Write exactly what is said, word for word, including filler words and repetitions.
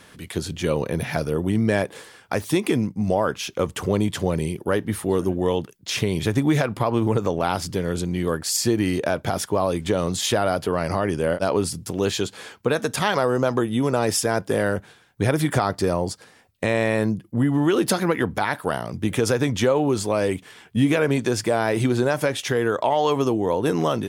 because of Joe and Heather. We met, I think, in March of twenty twenty, right before the world changed. I think we had probably one of the last dinners in New York City at Pasquale Jones. Shout out to Ryan Hardy there. That was delicious. But at the time, I remember you and I sat there. We had a few cocktails. And we were really talking about your background, because I think Joe was like, you got to meet this guy. He was an F X trader all over the world, in London,